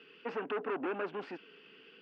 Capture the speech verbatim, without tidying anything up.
apresentou problemas no sistema.